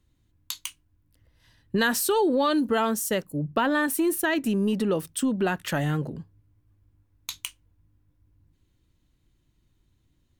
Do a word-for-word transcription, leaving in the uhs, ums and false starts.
Na so one brown circle balance inside the middle of two black triangles.